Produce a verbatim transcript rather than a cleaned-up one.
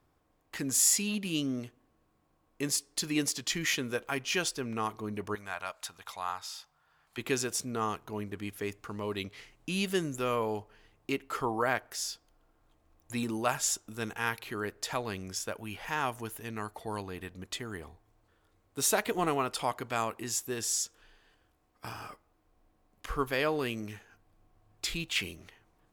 conceding to the institution that I just am not going to bring that up to the class because it's not going to be faith promoting, even though it corrects the less than accurate tellings that we have within our correlated material. The second one I want to talk about is this uh, prevailing teaching